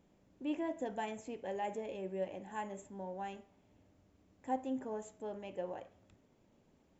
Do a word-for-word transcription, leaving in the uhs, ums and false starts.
bigger turbines sweep a larger area and harness more wind cutting cost per megawatt